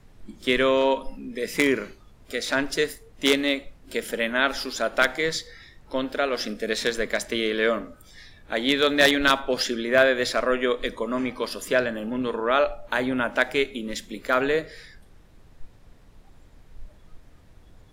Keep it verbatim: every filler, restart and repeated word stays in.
Y quiero decir que Sánchez tiene que frenar sus ataques contra los intereses de Castilla y León. Allí donde hay una posibilidad de desarrollo económico-social en el mundo rural, hay un ataque inexplicable